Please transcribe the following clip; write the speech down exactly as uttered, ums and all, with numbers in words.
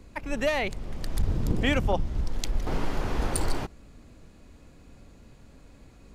Back of the day. Beautiful.